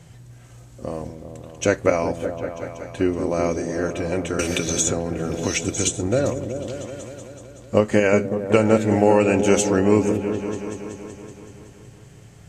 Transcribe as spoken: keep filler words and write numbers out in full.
um, check valve to allow the air to enter into the cylinder and push the piston down. Okay, I've done nothing more than just remove